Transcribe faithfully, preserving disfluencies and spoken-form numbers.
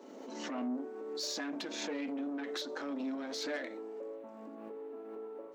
from Santa Fe, New Mexico, U S A.